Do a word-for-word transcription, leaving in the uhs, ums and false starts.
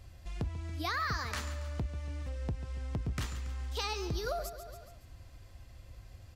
Yard. Can you